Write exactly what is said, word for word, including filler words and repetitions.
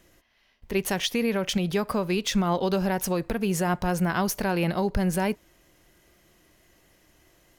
tridsaťštyriročný Djokovič mal odohrať svoj prvý zápas na Australian Open zajtra.